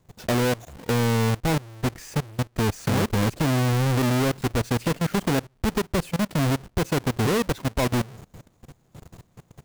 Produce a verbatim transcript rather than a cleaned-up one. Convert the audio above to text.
Alors, euh, pas avec cette vitesse. Est-ce qu'il y a une nouvelle loi qui s'est passée? Est-ce qu'il y a quelque chose qu'on n'a peut-être pas suivi, qu'on veut passer à côté? Oui, parce qu'on parle de